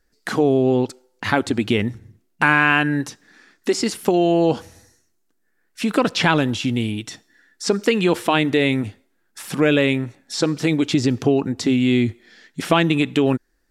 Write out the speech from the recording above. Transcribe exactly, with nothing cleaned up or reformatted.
called How to Begin. And this is for, if you've got a challenge you need, something you're finding thrilling, something which is important to you, you're finding it daunting,